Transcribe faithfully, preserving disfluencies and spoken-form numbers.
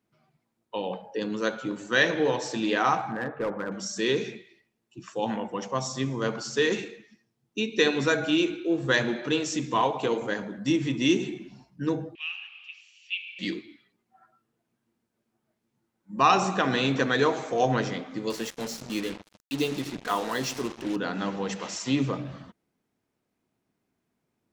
Ó, temos aqui o verbo auxiliar, né, que é o verbo ser, que forma a voz passiva, o verbo ser. E temos aqui o verbo principal, que é o verbo dividir, no particípio. Basicamente, a melhor forma, gente, de vocês conseguirem identificar uma estrutura na voz passiva